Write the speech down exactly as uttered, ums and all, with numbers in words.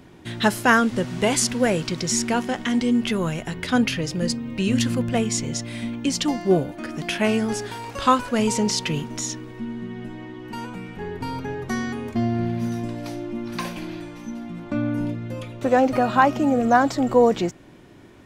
have found the best way to discover and enjoy a country's most beautiful places is to walk the trails, pathways and streets. We're going to go hiking in the mountain gorges.